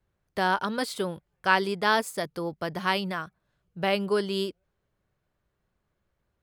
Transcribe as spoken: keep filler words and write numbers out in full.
ꯇ ꯑꯃꯁꯨꯡ ꯀꯥꯂꯤꯗꯥꯁ ꯆꯠꯇꯣꯄꯥꯙꯥꯏꯅ ꯕꯦꯡꯒꯣꯂꯤ